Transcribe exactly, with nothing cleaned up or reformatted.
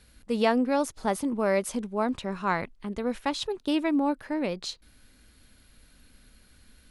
The young girl's pleasant words had warmed her heart, and the refreshment gave her more courage.